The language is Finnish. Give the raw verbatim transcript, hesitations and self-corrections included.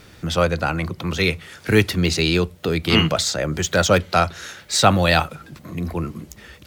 Me soitetaan niinku tommosia rytmisiä juttuja kimpassa mm. ja me pystytään soittamaan samoja niinku